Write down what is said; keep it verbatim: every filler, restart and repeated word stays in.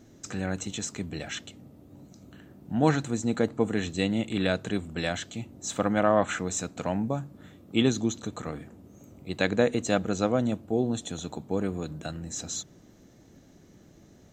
склеротической бляшки. Может возникать повреждение или отрыв бляшки, сформировавшегося тромба или сгустка крови, и тогда эти образования полностью закупоривают данный сосуд.